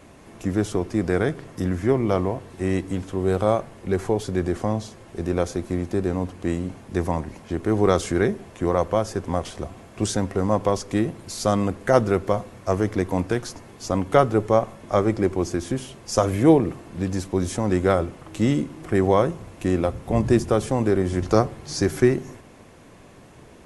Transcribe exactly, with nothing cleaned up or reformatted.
qui veut sortir des règles, il viole la loi et il trouvera les forces de défense et de la sécurité de notre pays devant lui. Je peux vous rassurer qu'il n'y aura pas cette marche-là. Tout simplement parce que ça ne cadre pas avec les contextes, ça ne cadre pas avec les processus, ça viole les dispositions légales qui prévoient que la contestation des résultats s'est faite